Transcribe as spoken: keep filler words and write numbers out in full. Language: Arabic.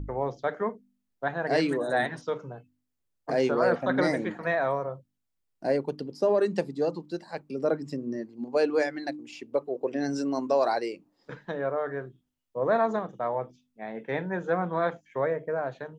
ميكروباص فاكره؟ واحنا راجعين من ايوه العين ايوه السخنه، كنت ايوه بقى ايوه افتكر ان في فنان. خناقه ورا. ايوه كنت بتصور انت فيديوهات وبتضحك لدرجة ان الموبايل وقع منك من الشباك وكلنا نزلنا ندور عليه. يا راجل، والله العظيم ما تتعوضش، يعني كأن الزمن واقف شويه كده عشان